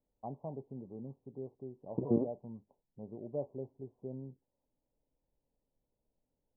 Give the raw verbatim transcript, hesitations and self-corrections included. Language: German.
Manchmal ein bisschen gewöhnungsbedürftig, auch wenn die halt so, mehr so oberflächlich sind.